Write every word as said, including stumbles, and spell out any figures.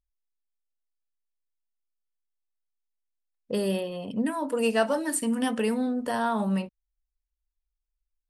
Eh, no, porque capaz me hacen una pregunta o me